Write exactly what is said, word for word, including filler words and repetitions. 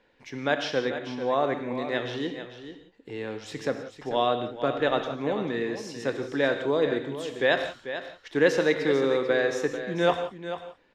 tu matches avec moi, avec mon énergie. Et euh, je sais que ça pourra ne pas plaire à tout le monde, mais si ça te plaît à toi, et ben écoute, super. Je te laisse avec euh, bah, cette une heure